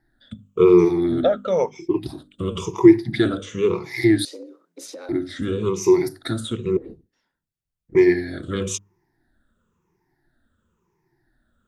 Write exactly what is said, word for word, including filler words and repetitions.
Heu, D'accord. notre notre coéquipier l'a tué, a réussi réussi à le tuer, il s'en reste qu'un seul ennemi, mais même si